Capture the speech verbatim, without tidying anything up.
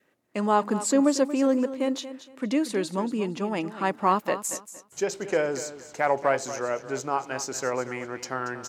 And while consumers are feeling the pinch, producers won't be enjoying high profits. Just because cattle prices are up does not necessarily mean returns